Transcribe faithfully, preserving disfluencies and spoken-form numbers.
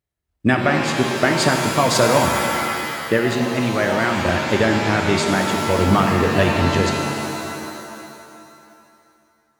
Now banks, banks have to pass that on. There isn't any way around that. They don't have this magic pot of money that they can just